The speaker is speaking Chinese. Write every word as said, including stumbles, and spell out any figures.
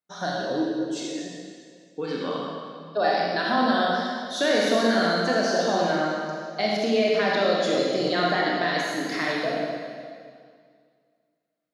很犹豫不决。为什么？对，然后呢，所以说呢，这个时候呢 ，F D A 它就决定要在礼拜四开一个